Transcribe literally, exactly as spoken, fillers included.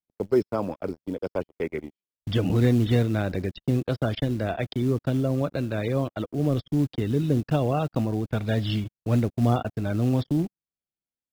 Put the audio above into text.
bai samun arziki na ƙasa shi kai gari. Jamhuriyar Nijar na daga cikin ƙasashen da ake yi wa kallon waɗanda yawan al'ummar su ke lullunkawa kamar wutar daji, wanda kuma a tunanin wasu